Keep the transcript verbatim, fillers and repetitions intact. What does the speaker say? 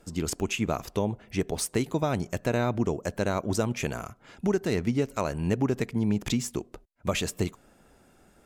Rozdíl spočívá v tom, že po stejkování Etherea budou Etherea uzamčená. Budete je vidět, ale nebudete k ním mít přístup. Vaše stejk